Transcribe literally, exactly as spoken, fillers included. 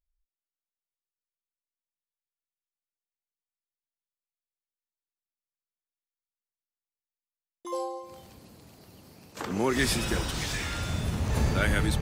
The morgue is dealt with. I have his